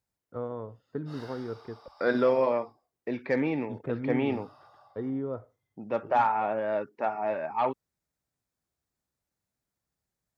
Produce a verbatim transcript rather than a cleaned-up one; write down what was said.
آه، فيلم صغيّر كده. اللي هو الكامينو، الكامينو، الكامينو. أيوه. ده بتاع بتاع عو